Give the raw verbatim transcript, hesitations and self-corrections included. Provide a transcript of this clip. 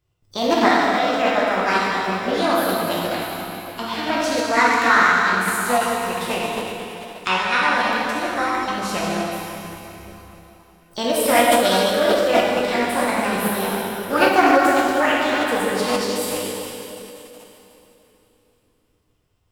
In the book, the reader will the life of the real Saint Nicholas, and how much he loved God and stood for the truth. I will have a link to the book in the show notes. In the story today, we will hear the Council of Nicaea, one of the most important councils in church history.